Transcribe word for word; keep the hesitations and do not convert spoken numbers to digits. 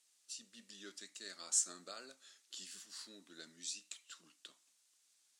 Petits bibliothécaires à cymbales qui vous font de la musique tout le temps.